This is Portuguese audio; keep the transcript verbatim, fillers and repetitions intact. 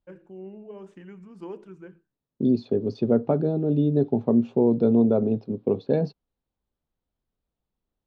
com o auxílio dos outros, né? Isso, aí você vai pagando ali, né, conforme for dando andamento no processo.